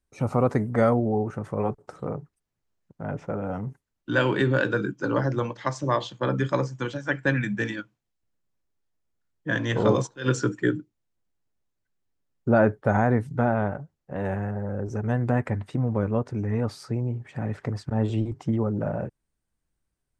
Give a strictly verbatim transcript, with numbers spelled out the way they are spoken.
شفرات الجو وشفرات. يا سلام. لو ايه بقى ده, ده الواحد لما تحصل على الشفرات دي خلاص انت مش عايز حاجه تاني من الدنيا، يعني خلاص أوه. خلصت كده. لا انت عارف بقى، آه زمان بقى كان في موبايلات اللي هي الصيني، مش عارف كان اسمها جي تي ولا